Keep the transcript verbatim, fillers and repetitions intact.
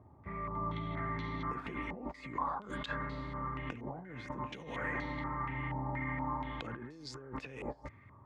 If it makes you hurt, then where's the joy? But it is their taste.